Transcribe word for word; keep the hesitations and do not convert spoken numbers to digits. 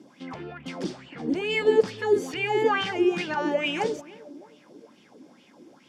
Livet pulserar i varje